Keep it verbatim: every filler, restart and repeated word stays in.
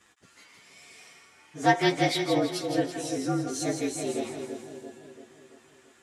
Закрытая школа, четвертый сезон, десятая серия.